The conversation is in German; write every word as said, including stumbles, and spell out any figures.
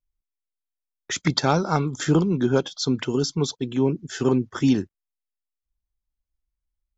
Spital am Fyr gehört zum Tourismusregion Fyr-Priel.